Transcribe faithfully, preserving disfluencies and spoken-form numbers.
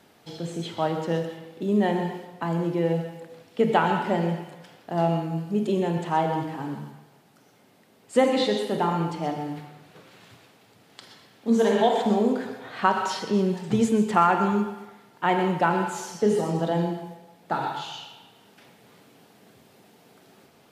dass ich heute Ihnen einige Gedanken ähm, mit Ihnen teilen kann. Sehr geschätzte Damen und Herren, unsere Hoffnung hat in diesen Tagen einen ganz besonderen Touch.